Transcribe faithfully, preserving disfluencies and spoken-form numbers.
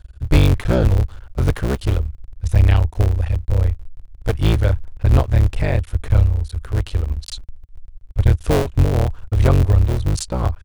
being colonel of the curriculum, as they now call the head boy. But Eva had not then cared for colonels of curriculums, but had thought more of young Grundle's moustache.